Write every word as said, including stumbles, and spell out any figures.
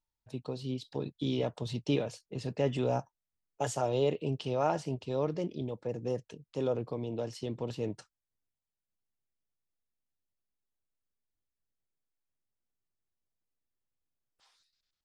gráficos y, dispo- y diapositivas. Eso te ayuda a saber en qué vas, en qué orden y no perderte. Te lo recomiendo al cien por ciento.